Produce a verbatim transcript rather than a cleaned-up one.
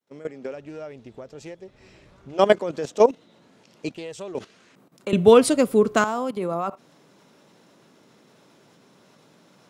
No me brindó la ayuda veinticuatro siete, no me contestó y quedé solo. El bolso que fue hurtado llevaba